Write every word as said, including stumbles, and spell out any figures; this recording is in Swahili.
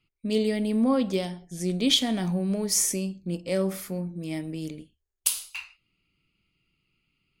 Milioni moja zidisha na humusi ni elfu mia mbili.